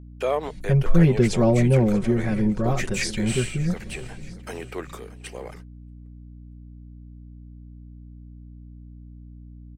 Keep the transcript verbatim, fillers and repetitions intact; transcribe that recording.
And pray does Rolla know of your having brought this stranger here?